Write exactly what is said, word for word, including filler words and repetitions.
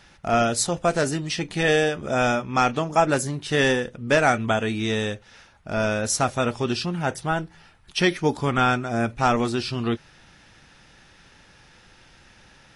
صحبت از این میشه که مردم قبل از این که برن برای سفر خودشون حتما چک بکنن پروازشون رو.